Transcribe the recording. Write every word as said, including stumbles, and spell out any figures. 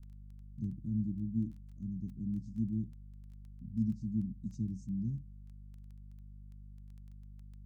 deprem gibi bir hani depremdeki gibi bir iki gün içerisinde